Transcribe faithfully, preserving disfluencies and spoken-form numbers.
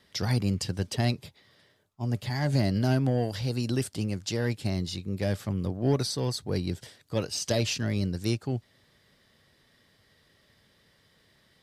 straight into the tank on the caravan. No more heavy lifting of jerry cans. You can go from the water source where you've got it stationary in the vehicle